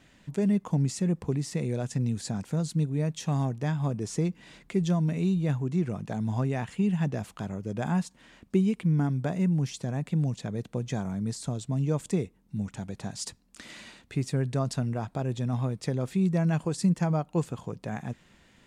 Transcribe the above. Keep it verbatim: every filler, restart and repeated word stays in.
ون کمیسر پلیس ایالت نیو ساوت ولز میگوید چهارده حادثه که جامعه یهودی را در ماه‌های اخیر هدف قرار داده است به یک منبع مشترک مرتبط با جرایم سازمان یافته مرتبط است. پیتر دالتون رهبر جناح ائتلافی در نخستین توقف خود در